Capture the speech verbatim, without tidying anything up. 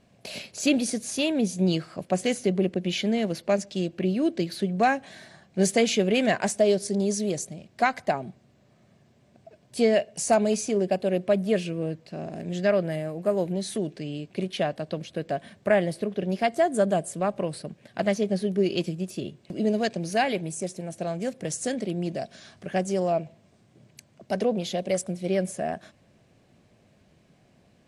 семьдесят семь из них впоследствии были помещены в испанские приюты. Их судьба в настоящее время остается неизвестной. Как там? Те самые силы, которые поддерживают Международный уголовный суд и кричат о том, что это правильная структура, не хотят задаться вопросом относительно судьбы этих детей. Именно в этом зале в Министерстве иностранных дел в пресс-центре МИДа проходила подробнейшая пресс-конференция